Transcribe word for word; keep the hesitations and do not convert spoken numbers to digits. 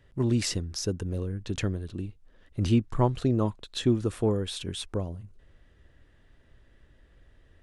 "Release him," said the miller determinedly, and he promptly knocked two of the foresters sprawling.